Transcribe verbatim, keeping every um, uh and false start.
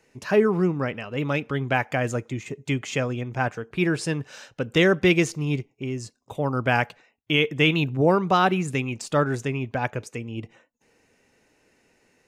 entire room right now. They might bring back guys like Duke, Duke Shelley and Patrick Peterson, but their biggest need is cornerback. It, they need warm bodies. They need starters. They need backups. They need